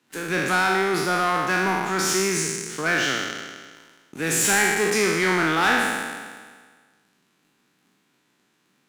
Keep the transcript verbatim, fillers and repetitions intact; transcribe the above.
to the values that our democracies treasure, the sanctity of human life,